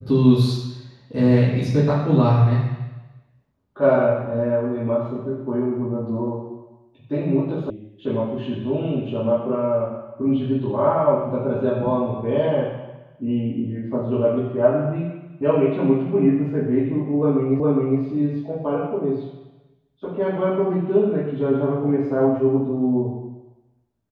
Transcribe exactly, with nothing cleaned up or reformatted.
é, espetacular, né? Cara, é, o Neymar sempre foi um jogador que tem muita essa chamar para o X um, chamar para o individual, tentar trazer a bola no pé e, e fazer jogadas enfiadas. E realmente é muito bonito você ver que o Lamine, o Lamine se, se compara com isso. Só que agora, aproveitando, né, que já, já vai começar o jogo do,